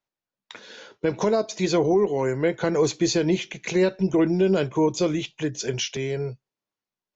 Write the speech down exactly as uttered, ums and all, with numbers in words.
Beim Kollaps dieser Hohlräume kann aus bisher nicht geklärten Gründen ein kurzer Lichtblitz entstehen.